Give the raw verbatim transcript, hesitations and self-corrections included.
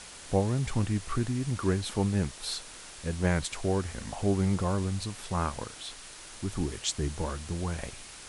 Four and twenty pretty and graceful nymphs advanced toward him, holding garlands of flowers, with which they barred the way.